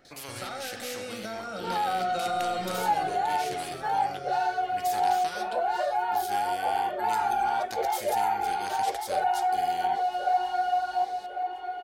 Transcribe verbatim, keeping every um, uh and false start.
מצד אחד, וניהול תקציבים ורכש קצת